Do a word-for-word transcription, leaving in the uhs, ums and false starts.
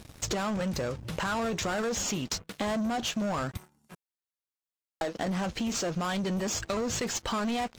down window, power driver's seat, and much more. And have peace of mind in this oh six Pontiac